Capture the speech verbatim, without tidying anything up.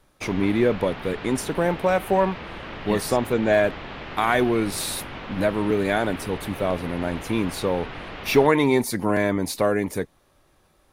social media, but the Instagram platform was yes. something that I was never really on until two thousand nineteen. So joining Instagram and starting to